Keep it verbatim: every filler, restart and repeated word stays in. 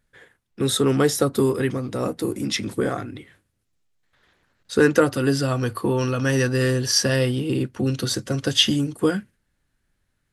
Non sono mai stato rimandato in cinque anni. Sono entrato all'esame con la media del sei virgola settantacinque